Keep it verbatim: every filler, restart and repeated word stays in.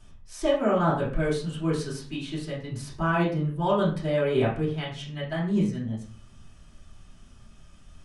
Several other persons were suspicious and inspired involuntary apprehension and uneasiness.